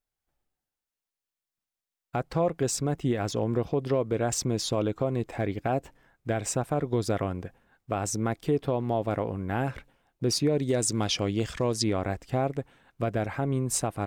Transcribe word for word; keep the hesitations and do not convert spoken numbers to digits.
عطار قسمتی از عمر خود را به رسم سالکان طریقت در سفر گذراند و از مکه تا ماوراءالنهر بسیاری از مشایخ را زیارت کرد و در همین سفر